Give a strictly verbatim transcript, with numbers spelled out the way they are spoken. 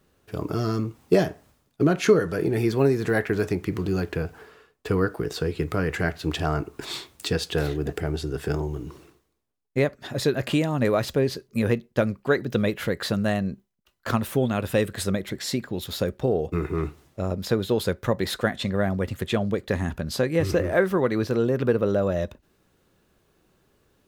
film. Um, yeah, I'm not sure, but, you know, he's one of these directors I think people do like to, to work with, so he could probably attract some talent just uh, with the premise of the film. And Yep, so uh, Keanu, I suppose, you know, he'd done great with The Matrix and then kind of fallen out of favour because the Matrix sequels were so poor. Mm-hmm. Um, so he was also probably scratching around waiting for John Wick to happen. So yes, mm-hmm. everybody was at a little bit of a low ebb.